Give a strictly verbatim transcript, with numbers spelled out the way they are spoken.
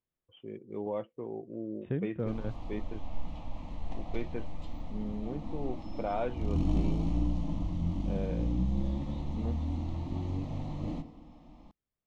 Eu acho o Sempre então, Pacers, né? Pacers, o Pacers muito frágil, assim. É, não,